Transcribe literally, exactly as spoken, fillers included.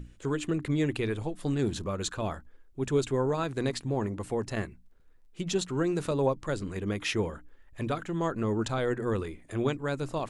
to Richmond communicated hopeful news about his car, which was to arrive the next morning before ten. He'd just ring the fellow up presently to make sure, and Doctor Martineau retired early and went rather thoughtful.